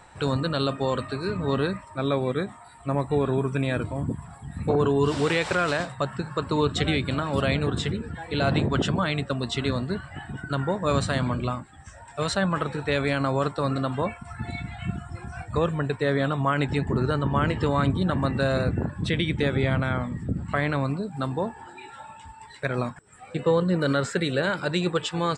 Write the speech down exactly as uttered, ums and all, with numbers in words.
வந்து நல்லா போகிறதுக்கு ஒரு நல்ல ஒரு நமக்கு ஒரு உறுதுணையாக இருக்கும். இப்போ ஒரு ஒரு ஒரு ஏக்கரால் பத்துக்கு பத்து ஒரு செடி வைக்கணும்னா ஒரு ஐநூறு செடி இல்லை அதிகபட்சமாக ஐநூற்றம்பது செடி வந்து நம்ம விவசாயம் பண்ணலாம். விவசாயம் பண்ணுறதுக்கு தேவையான உரத்தை வந்து நம்ம கவர்மெண்ட்டு தேவையான மானியத்தையும் கொடுக்குது. அந்த மானியத்தை வாங்கி நம்ம அந்த செடிக்கு தேவையான பயனை வந்து நம்ம பெறலாம். இப்போ வந்து இந்த நர்சரியில் அதிகபட்சமாக